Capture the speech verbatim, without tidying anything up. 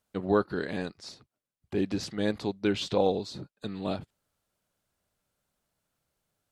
of worker ants. They dismantled their stalls and left.